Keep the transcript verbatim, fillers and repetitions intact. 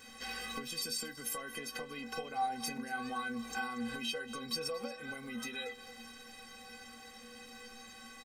it was just a super focus. Probably Port Arlington round one. Um, we showed glimpses of it, and when we did it,